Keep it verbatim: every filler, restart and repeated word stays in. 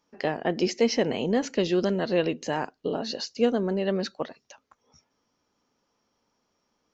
que existeixen eines que ajuden a realitzar la gestió de manera més correcta.